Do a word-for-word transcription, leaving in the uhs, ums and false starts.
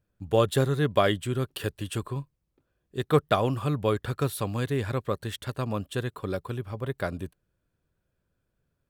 ବଜାରରେ ବାଇଜୁର କ୍ଷତି ଯୋଗୁଁ ଏକ ଟାଉନ୍‌ହଲ୍ ବୈଠକ ସମୟରେ ଏହାର ପ୍ରତିଷ୍ଠାତା ମଞ୍ଚରେ ଖୋଲାଖୋଲି ଭାବରେ କାନ୍ଦି